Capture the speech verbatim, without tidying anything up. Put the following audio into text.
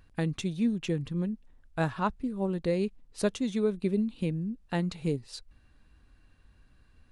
and to you, gentlemen, a happy holiday such as you have given him and his.